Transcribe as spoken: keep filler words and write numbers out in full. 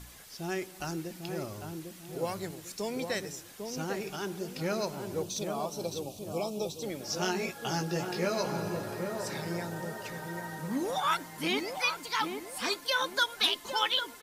お揚げも布団みたいです。ろく種の合わせだしもブランド七味もサイアンドキョウ。うわ、全然違う。最強どん兵衛降臨。